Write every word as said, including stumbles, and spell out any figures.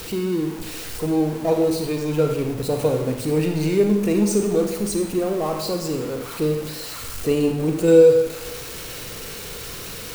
que, como algumas vezes eu já vi o pessoal falando, né, que hoje em dia não tem um ser humano que consiga criar um lápis sozinho, né, porque tem muita...